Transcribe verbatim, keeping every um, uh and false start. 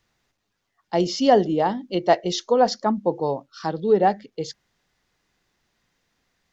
Aisialdia eta eskolaz kanpoko jarduerak eskaintzen dituzte.